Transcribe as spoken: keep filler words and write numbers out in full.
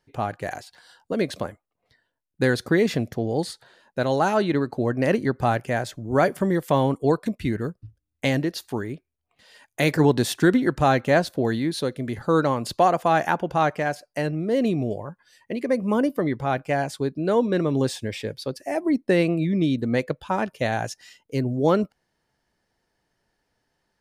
podcasts. Let me explain. There's creation tools that allow you to record and edit your podcast right from your phone or computer, and it's free. Anchor will distribute your podcast for you so it can be heard on Spotify, Apple Podcasts, and many more. And you can make money from your podcast with no minimum listenership. So it's everything you need to make a podcast in one